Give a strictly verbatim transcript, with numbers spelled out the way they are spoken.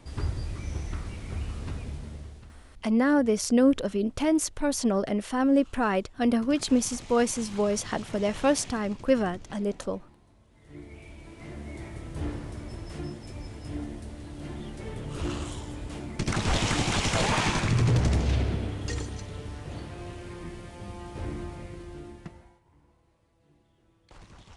And now this note of intense personal and family pride under which Missus Boyce's voice had for the first time quivered a little.